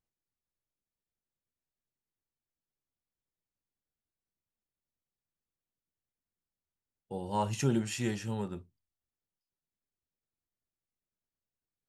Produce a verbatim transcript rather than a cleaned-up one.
Oha, hiç öyle bir şey yaşamadım.